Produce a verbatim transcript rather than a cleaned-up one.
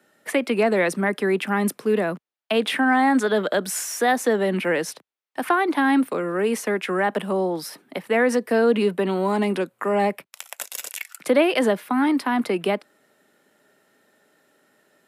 stay together as Mercury trines Pluto. A transit of obsessive interest. A fine time for research rabbit holes. If there is a code you've been wanting to crack, today is a fine time to get